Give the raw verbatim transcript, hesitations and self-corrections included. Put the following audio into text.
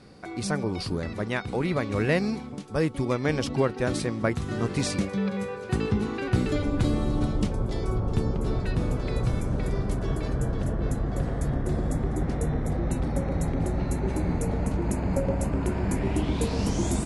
izango duzuen, baina hori baino lehen baditugu hemen eskuartean zenbait notizia.